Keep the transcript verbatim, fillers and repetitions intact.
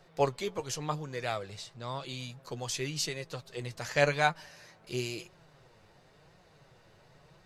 ¿Por qué? Porque son más vulnerables, ¿no? Y como se dice en, estos, en esta jerga, eh,